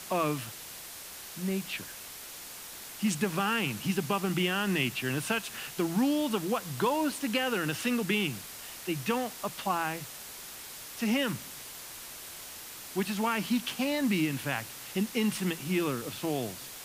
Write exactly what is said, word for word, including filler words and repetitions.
of nature. He's divine. He's above and beyond nature. And as such, the rules of what goes together in a single being, they don't apply to him. Which is why he can be, in fact, an intimate healer of souls.